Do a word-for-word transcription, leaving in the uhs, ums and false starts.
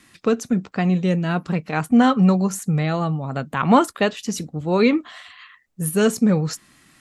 път сме поканили една прекрасна, много смела млада дама, с която ще си говорим за смелост.